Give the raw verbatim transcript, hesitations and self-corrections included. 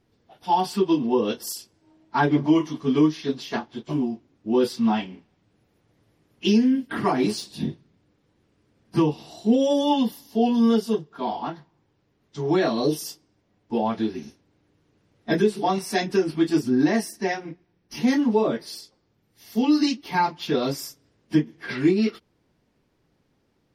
possible words, I will go to Colossians chapter two, verse nine. In Christ, the whole fullness of God dwells bodily. And this one sentence, which is less than ten words, fully captures the great